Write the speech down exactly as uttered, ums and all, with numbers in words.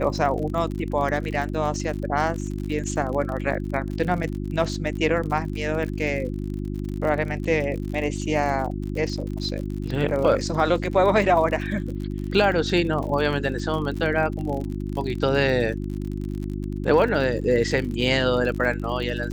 o sea, uno tipo ahora mirando hacia atrás piensa, bueno, re- realmente nos, met- nos metieron más miedo del que probablemente merecía eso, no sé. Sí, Pero pues, eso es algo que podemos ver ahora. claro, sí, no, obviamente en ese momento era como un poquito de, de bueno, de, de ese miedo, de la paranoia, la